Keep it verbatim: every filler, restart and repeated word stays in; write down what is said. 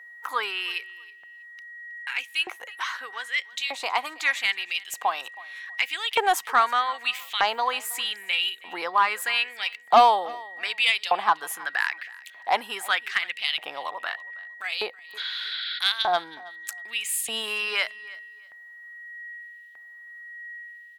Please. I think, th- who was it? Dear Sh- I think Dear Shandy made this point. I feel like in this promo, we finally see Nate realizing, like, oh, maybe I don't have this in the bag. And he's, like, kind of panicking a little bit, right? Um, we see